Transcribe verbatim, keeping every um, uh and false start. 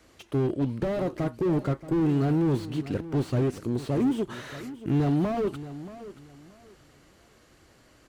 что удара такого, какой нанес Гитлер по Советскому Союзу, мало